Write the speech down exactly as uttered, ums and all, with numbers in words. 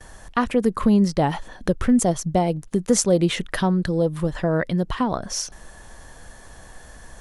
After the queen's death, the princess begged that this lady should come to live with her in the palace.